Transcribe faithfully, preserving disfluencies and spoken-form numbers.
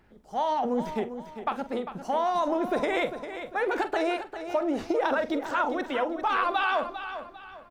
พ่อมึงสิปกติพ่อมึงสิไม่ปกติคนนี้อะไรกินข้าวก๋วยเตี๋ยวบ้าเปล่า